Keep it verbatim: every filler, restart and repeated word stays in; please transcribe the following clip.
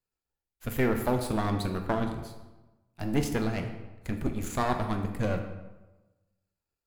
for fear of false alarms and reprisals, and this delay can put you far behind the curve.